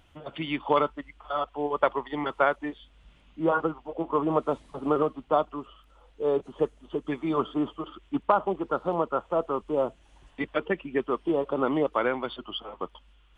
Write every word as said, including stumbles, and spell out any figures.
να φύγει η χώρα τελικά από τα προβλήματά της. Οι άνθρωποι που έχουν προβλήματα στην καθημερινότητά τους, ε, της, της επιβίωσής τους. Υπάρχουν και τα θέματα αυτά τα οποία είπατε και για τα οποία έκανα μία παρέμβαση το Σάββατο.